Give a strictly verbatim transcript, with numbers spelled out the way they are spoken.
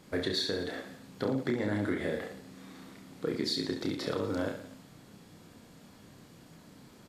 I just said, don't be an angry head. But you can see the detail in that.